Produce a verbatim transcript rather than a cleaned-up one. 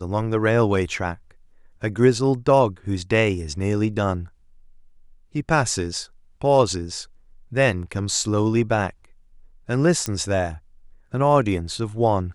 along the railway track, a grizzled dog whose day is nearly done. He passes, pauses, then comes slowly back, and listens there, an audience of one.